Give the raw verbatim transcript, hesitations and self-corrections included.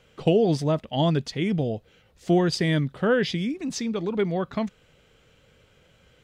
coals left on the table for Sam Kerr. She even seemed a little bit more comfortable.